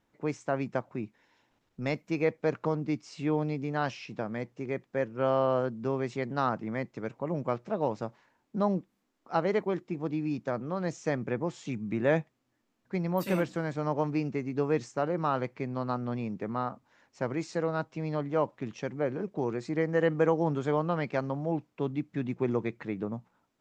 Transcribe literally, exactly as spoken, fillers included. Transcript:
questa vita qui. Metti che per condizioni di nascita, metti che per eh, dove si è nati, metti per qualunque altra cosa, non avere quel tipo di vita non è sempre possibile. Quindi molte Sì. persone sono convinte di dover stare male e che non hanno niente, ma se aprissero un attimino gli occhi, il cervello e il cuore, si renderebbero conto, secondo me, che hanno molto di più di quello che credono.